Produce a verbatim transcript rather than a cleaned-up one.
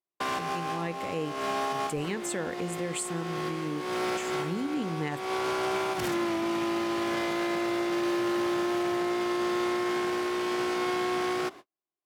Thinking like a dancer, is there some new training method?